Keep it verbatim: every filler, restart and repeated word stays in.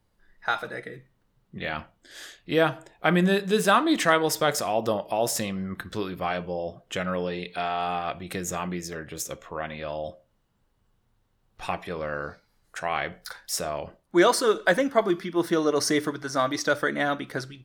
half a decade. Yeah. Yeah. I mean, the, the zombie tribal specs all don't all seem completely viable generally, uh, because zombies are just a perennial popular tribe. So we also, I think probably people feel a little safer with the zombie stuff right now because we